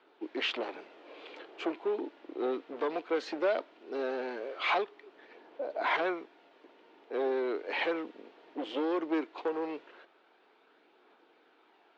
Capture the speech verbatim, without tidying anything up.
bu ishlarni. Chunki e, demokrasiyada e, xalq her e, her zo'r bir qonun